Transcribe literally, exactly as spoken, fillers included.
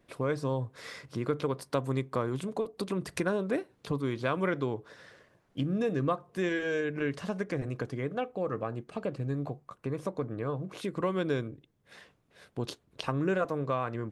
좋아해서 이게 이것저것 듣다 보니까 요즘 것도 좀 듣긴 하는데 저도 이제 아무래도 있는 음악들을 찾아 듣게 되니까 되게 옛날 거를 많이 파게 되는 것 같긴 했었거든요. 혹시 그러면은 뭐 장르라던가 아니면